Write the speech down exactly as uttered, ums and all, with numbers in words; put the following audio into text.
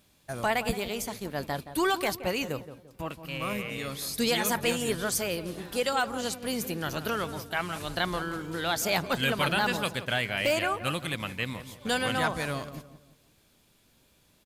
para que lleguéis a Gibraltar. Tú lo que has pedido, porque Ay, Dios, tú llegas Dios, a pedir, Dios. no sé, quiero a Bruce Springsteen, nosotros lo buscamos, lo encontramos, lo aseamos, lo, lo importante mandamos. es lo que traiga ella, pero, no lo que le mandemos. No, no, bueno, no. Ya, pero